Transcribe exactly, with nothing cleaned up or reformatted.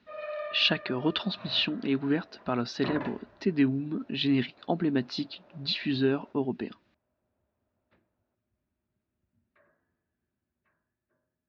Chaque retransmission est ouverte par le célèbre Te Deum, générique emblématique du diffuseur européen.